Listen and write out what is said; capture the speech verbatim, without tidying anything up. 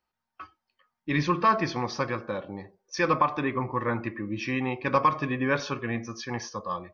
I risultati sono stati alterni, sia da parte dei concorrenti più vicini che da parte di diverse organizzazioni statali.